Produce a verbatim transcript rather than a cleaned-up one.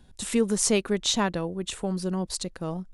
to feel the sacred shadow which forms an obstacle,